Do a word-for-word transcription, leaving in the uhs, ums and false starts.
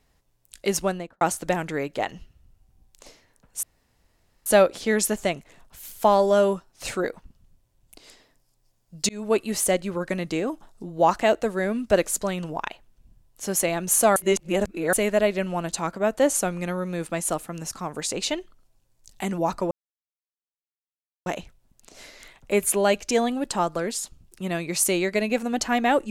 is when they cross the boundary again. So here's the thing. Follow through. Do what you said you were going to do. Walk out the room, but explain why. So say, I'm sorry. Say that I didn't want to talk about this, so I'm going to remove myself from this conversation and walk away. It's like dealing with toddlers. You know, you say you're going to give them a timeout.